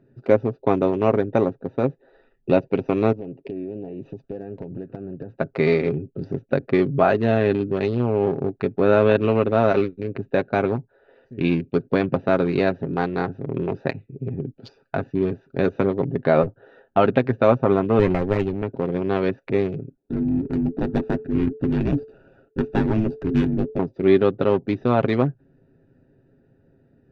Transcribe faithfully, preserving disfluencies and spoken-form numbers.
casos, cuando uno renta las casas, las personas don- que viven ahí se esperan completamente hasta que, pues hasta que vaya el dueño o, o que pueda verlo, ¿verdad? Alguien que esté a cargo Sí. y pues pueden pasar días, semanas, o no sé, eh, pues así es, es algo complicado. Ahorita que estabas hablando del agua, yo me acordé una vez que en, en otra casa que teníamos, estábamos queriendo construir otro piso arriba